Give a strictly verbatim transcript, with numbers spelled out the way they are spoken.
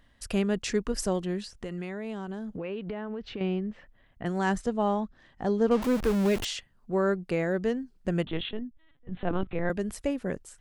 came a troop of soldiers, then Mariana, weighed down with chains, and last of all, a little group in which were Garabin, the magician, and some of Garabin's favorites.